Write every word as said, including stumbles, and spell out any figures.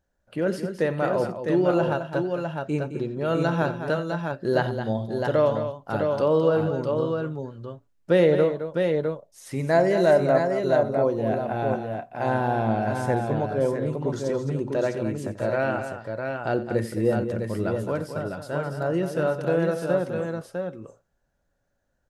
Hackeó el sistema, obtuvo las actas, imprimió las actas, las mostró a todo el mundo, todo el mundo. Pero, pero, si nadie la, la, nadie la apoya, la apoya a, a hacer como que una incursión militar aquí, y sacar a, al presidente por la fuerza, la fuerza, nadie se va a atrever a hacerlo.